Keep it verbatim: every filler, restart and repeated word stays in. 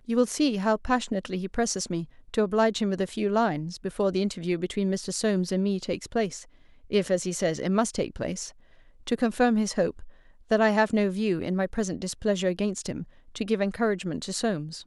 You will see how passionately he presses me to oblige him with a few lines before the interview between Mister Solmes and me takes place, if, as he says, it must take place, to confirm his hope that I have no view, in my present displeasure against him, to give encouragement to Solmes.